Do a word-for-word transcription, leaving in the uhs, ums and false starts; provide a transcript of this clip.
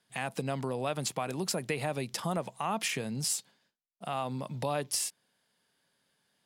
at the number eleven spot. It looks like they have a ton of options, um, but